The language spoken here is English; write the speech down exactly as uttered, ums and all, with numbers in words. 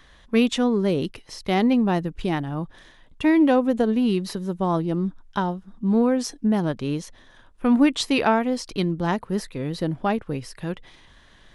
Rachel Lake, standing by the piano, turned over the leaves of the volume of Moore's Melodies, from which the artist in black whiskers and white waistcoat